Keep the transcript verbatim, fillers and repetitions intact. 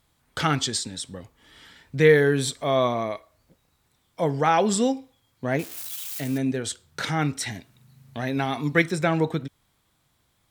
consciousness, bro. There's uh, arousal, right? And then there's content, right? Now, I'm going to break this down real quickly.